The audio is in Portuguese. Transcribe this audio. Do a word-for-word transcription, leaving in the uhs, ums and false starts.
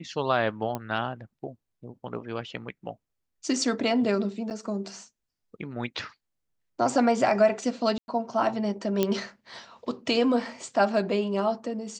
Isso lá é bom nada, pô. Eu, quando eu vi, eu achei muito bom. Se surpreendeu, no fim das contas. E muito. Nossa, mas agora que você falou de Conclave, né, também, o tema estava bem em alta nesse